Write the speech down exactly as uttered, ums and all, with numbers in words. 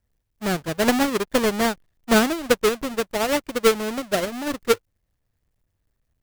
நான் கவனமா இருக்கலன்னா நானும் இந்த பெயிண்டிங்க பாழாக்கிடுவேணும்னு பயமா இருக்கு.